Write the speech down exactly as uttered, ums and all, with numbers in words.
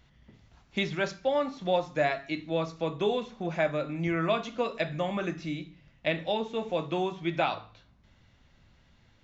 His response was that it was for those who have a neurological abnormality and also for those without.